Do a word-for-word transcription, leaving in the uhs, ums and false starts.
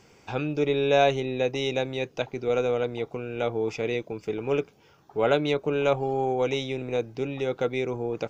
الحمد لله الذي لم يتخذ ولدا ولم يكن له شريك في الملك ولم يكن له ولي من الذل وكبيره